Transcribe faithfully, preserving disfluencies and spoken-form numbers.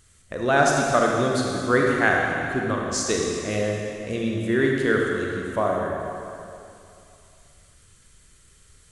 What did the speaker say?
At last he caught a glimpse of the great hat he could not mistake, and, aiming very carefully, he fired.